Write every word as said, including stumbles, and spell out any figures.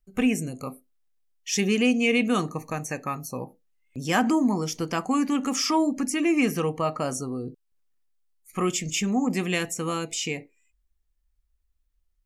признаков. Шевеление ребенка, в конце концов. Я думала, что такое только в шоу по телевизору показывают. Впрочем, чему удивляться вообще?